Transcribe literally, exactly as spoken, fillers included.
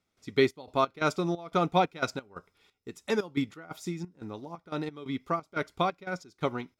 It's the baseball podcast on the Locked On Podcast Network. It's M L B draft season, and the Locked On M L B Prospects podcast is covering